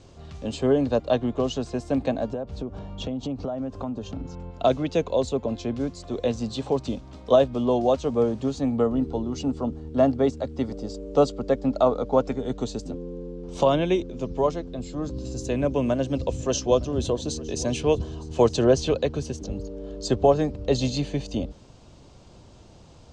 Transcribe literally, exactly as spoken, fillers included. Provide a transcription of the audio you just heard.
ensuring that agricultural system can adapt to changing climate conditions. Agritech also contributes to S D G fourteen, life below water, by reducing marine pollution from land-based activities, thus protecting our aquatic ecosystem. Finally, the project ensures the sustainable management of freshwater resources essential for terrestrial ecosystems, supporting S D G fifteen.